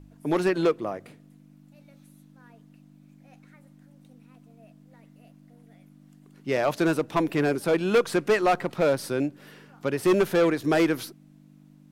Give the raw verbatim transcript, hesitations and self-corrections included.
And what does it look like? It looks like it has a pumpkin head and it like it goes like. Yeah, often has a pumpkin head. So it looks a bit like a person, but it's in the field. It's made of